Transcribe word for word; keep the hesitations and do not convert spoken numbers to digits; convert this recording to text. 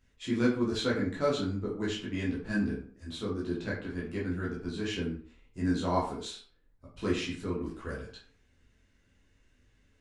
She lived with a second cousin, but wished to be independent, and so the detective had given her the position in his office, a place she filled with credit.